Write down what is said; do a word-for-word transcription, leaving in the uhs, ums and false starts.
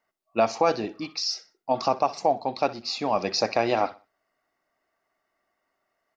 La foi de Hicks entra parfois en contradiction avec sa carrière artistique.